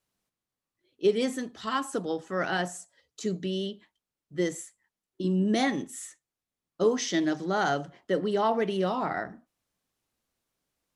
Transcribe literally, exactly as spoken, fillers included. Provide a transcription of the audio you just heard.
It isn't possible for us to be this immense ocean of love that we already are